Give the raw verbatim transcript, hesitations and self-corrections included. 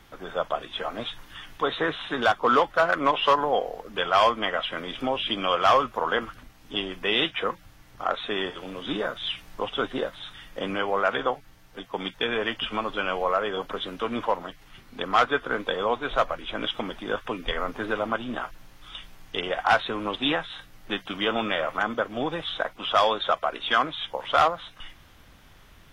desapariciones, pues es la coloca no solo del lado del negacionismo, sino del lado del problema. Y de hecho, hace unos días, dos, tres días, en Nuevo Laredo, el Comité de Derechos Humanos de Nuevo Laredo presentó un informe de más de treinta y dos desapariciones cometidas por integrantes de la Marina. Eh, hace unos días detuvieron a Hernán Bermúdez, acusado de desapariciones forzadas.